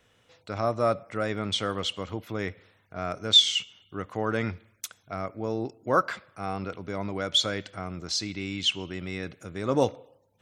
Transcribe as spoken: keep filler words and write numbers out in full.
to have that drive-in service, but hopefully uh, this recording uh, will work, and it'll be on the website and the C Ds will be made available.